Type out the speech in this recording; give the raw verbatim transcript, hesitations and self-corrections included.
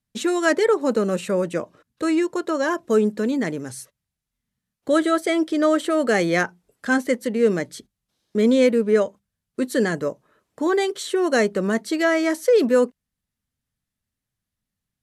支障が出るほどの症状ということがポイントになります。甲状腺機能障害や関節リウマチ、メニエール病、うつなど更年期障害と間違えやすい病気